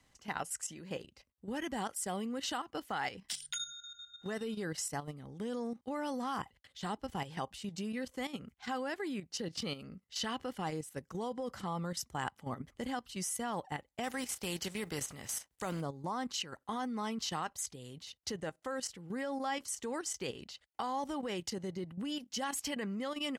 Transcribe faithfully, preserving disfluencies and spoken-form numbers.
tasks you hate? What about selling with Shopify? Whether you're selling a little or a lot, Shopify helps you do your thing, however you cha-ching. Shopify is the global commerce platform that helps you sell at every stage of your business. From the launch your online shop stage to the first real-life store stage, all the way to the did we just hit a million